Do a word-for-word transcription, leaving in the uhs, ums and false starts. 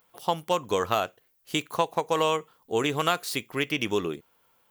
সম্পদ গঢ়াত শিক্ষকসকলৰ অৰিহণাক স্বীকৃতি দিবলৈ